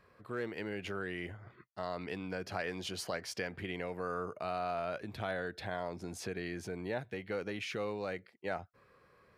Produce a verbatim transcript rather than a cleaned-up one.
grim imagery um, in the Titans just like stampeding over uh, entire towns and cities. And yeah, they go, they show like, yeah,